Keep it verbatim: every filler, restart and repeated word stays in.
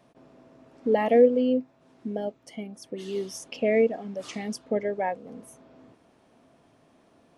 Latterly, milk tanks were used, carried on the transporter wagons.